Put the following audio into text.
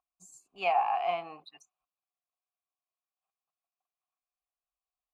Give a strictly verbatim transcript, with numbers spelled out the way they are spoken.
S yeah, and just